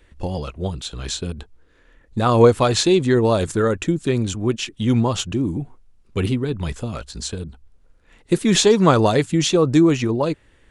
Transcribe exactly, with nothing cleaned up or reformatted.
Paul at once, and I said, "Now if I save your life, there are two things which you must do." But he read my thoughts and said, "If you save my life, you shall do as you like."